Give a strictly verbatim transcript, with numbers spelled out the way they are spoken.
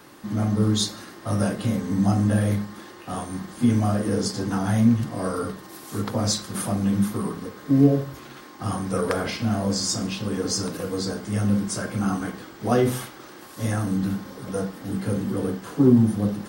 members. Uh, that came Monday. Um, FEMA is denying our request for funding for the pool. Um, their rationale is essentially is that it was at the end of its economic life and that we couldn't really prove what the